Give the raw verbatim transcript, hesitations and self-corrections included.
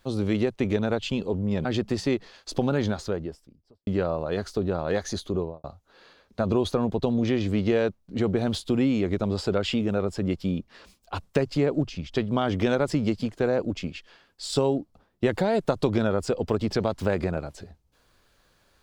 vidět ty generační obměny. A že ty si vzpomeneš na své dětství, co jsi dělala, jak jsi to dělala, jak jsi studovala. Na druhou stranu potom můžeš vidět, že během studií, jak je tam zase další generace dětí. A teď je učíš. Teď máš generaci dětí, které učíš. Jsou, jaká je tato generace oproti třeba tvé generaci?